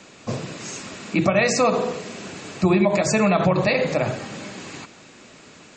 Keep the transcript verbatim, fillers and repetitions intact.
Y para eso tuvimos que hacer un aporte extra.